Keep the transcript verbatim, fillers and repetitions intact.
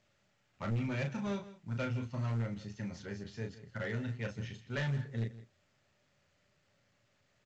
Помимо этого, мы также устанавливаем системы связи в сельских районах и осуществляем их электронизацию.